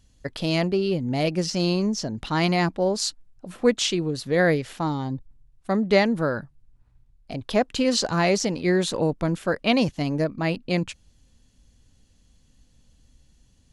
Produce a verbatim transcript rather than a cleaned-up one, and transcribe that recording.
candy and magazines and pineapples, of which she was very fond, from Denver, and kept his eyes and ears open for anything that might interest